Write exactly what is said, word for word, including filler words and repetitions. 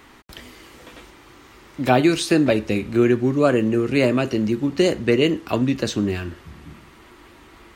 Gailur zenbaitek geure buruaren neurria ematen digute beren handitasunean.